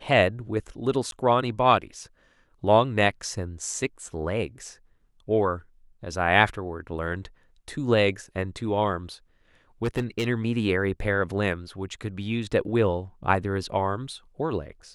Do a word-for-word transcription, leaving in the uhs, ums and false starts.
head with little scrawny bodies, long necks, and six legs. Or, as I afterward learned, two legs and two arms, with an intermediary pair of limbs which could be used at will either as arms or legs.